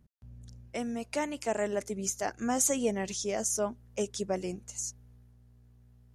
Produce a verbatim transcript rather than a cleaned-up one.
En mecánica relativista, masa y energía son equivalentes.